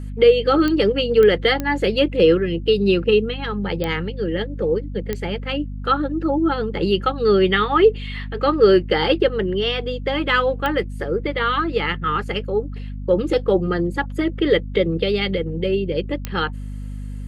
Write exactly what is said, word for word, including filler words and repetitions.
đi có hướng dẫn viên du lịch á, nó sẽ giới thiệu rồi kia, nhiều khi mấy ông bà già, mấy người lớn tuổi người ta sẽ thấy có hứng thú hơn, tại vì có người nói, có người kể cho mình nghe đi tới đâu có lịch sử tới đó, và họ sẽ cũng cũng sẽ cùng mình sắp xếp cái lịch trình cho gia đình đi để thích hợp